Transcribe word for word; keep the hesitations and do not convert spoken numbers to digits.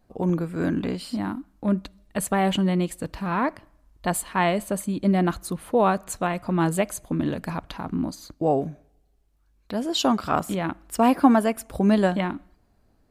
ungewöhnlich. Ja, und es war ja schon der nächste Tag. Das heißt, dass sie in der Nacht zuvor zwei Komma sechs Promille gehabt haben muss. Wow, das ist schon krass. Ja. zwei Komma sechs Promille? Ja.